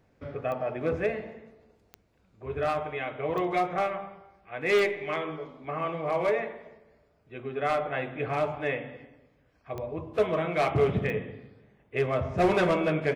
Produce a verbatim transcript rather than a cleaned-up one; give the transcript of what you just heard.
રક્તદાતા દિવસે ગુજરાતની આ ગૌરવ ગાથા અનેક મહાનુભાવોએ જે ગુજરાતના ઇતિહાસને આવા ઉત્તમ રંગ આપ્યો છે એવા સૌને વંદન કરી